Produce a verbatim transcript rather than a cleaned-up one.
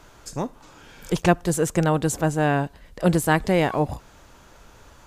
Ne? Ich glaube, das ist genau das, was er, und das sagt er ja auch